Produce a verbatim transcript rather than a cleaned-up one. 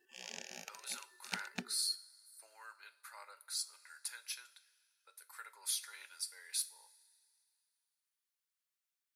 Ozone cracks form in products under tension, but the critical strain is very small.